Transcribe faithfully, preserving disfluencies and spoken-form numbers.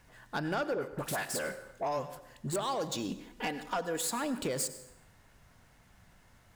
Another professor of zoology and other scientists